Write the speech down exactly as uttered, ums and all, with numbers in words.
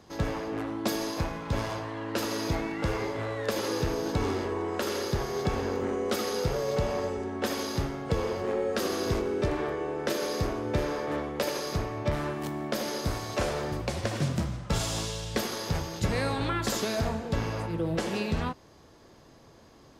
Tell myself you don't need no